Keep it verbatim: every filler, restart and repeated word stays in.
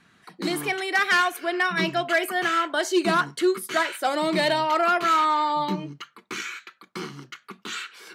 Liz can lead a house with no ankle bracelet on, but she got two strikes, so don't get all wrong.